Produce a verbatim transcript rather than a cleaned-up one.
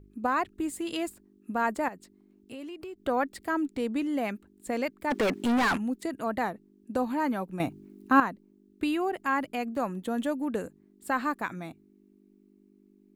ᱵᱟᱨ pieces Bajaj LED torch ᱠᱟᱢ table lamp ᱥᱮᱞᱮᱫ ᱠᱟᱛᱮᱫ ᱤᱧᱟᱜ ᱢᱩᱪᱟᱹᱫ ᱚᱨᱰᱟᱨ ᱫᱚᱲᱦᱟ ᱧᱚᱜᱽ ᱢᱮ ᱟᱨ ᱯᱤᱭᱳᱨ ᱟᱨ ᱮᱠᱫᱚᱢ ᱡᱚᱡᱚ ᱜᱩᱰᱟᱹ ᱥᱟᱦᱟ ᱠᱟᱜ ᱢᱮ ᱾